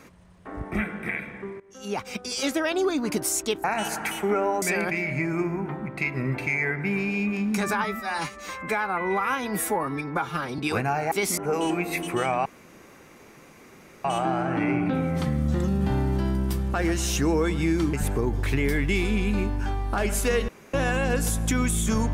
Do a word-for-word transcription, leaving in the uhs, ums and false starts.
Yeah, is there any way we could skip... Asked for maybe you didn't hear me. Because I've uh, got a line forming behind you. When I this those fries, I assure you I spoke clearly. I said yes to soup.